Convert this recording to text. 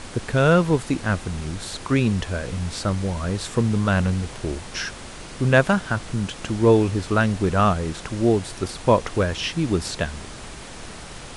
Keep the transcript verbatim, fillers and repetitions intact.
The curve of the avenue screened her in some wise from the man in the porch, who never happened to roll his languid eyes towards the spot where she was standing.